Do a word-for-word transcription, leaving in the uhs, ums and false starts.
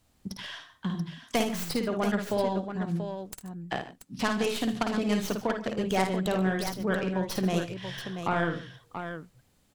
Um, thanks to the wonderful, the wonderful um, uh, foundation funding and support that we get and donors, we're able to make our our